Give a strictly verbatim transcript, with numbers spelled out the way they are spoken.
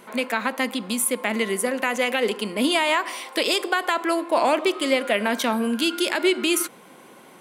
ने कहा था कि बीस से पहले रिजल्ट आ जाएगा, लेकिन नहीं आया। तो एक बात आप लोगों को और भी क्लियर करना चाहूँगी कि अभी बीस